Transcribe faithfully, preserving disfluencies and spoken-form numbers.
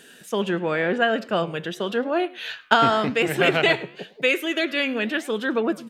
Soldier Boy, or as I like to call him, Winter Soldier Boy. Um, basically, they're, basically, they're doing Winter Soldier, but what's